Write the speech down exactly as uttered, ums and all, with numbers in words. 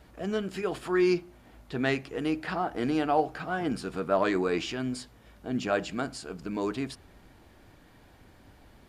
And then feel free to make any, any and all kinds of evaluations and judgments of the motives.